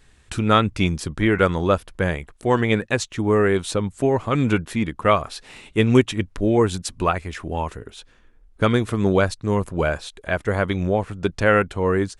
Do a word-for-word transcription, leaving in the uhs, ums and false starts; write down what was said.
Two Nantines appeared on the left bank, forming an estuary of some four hundred feet across, in which it pours its blackish waters. Coming from the west-northwest, after having watered the territories